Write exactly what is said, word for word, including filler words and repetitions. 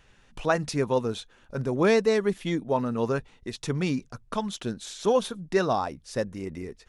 plenty of others, and the way they refute one another is to me a constant source of delight," said the Idiot.